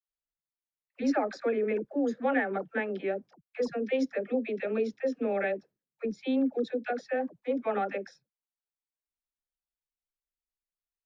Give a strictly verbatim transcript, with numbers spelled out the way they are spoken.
Lisaks oli meil kuus vanemat mängijat, kes on teiste klubide mõistes noored, kuid siin kutsutakse neid vanadeks.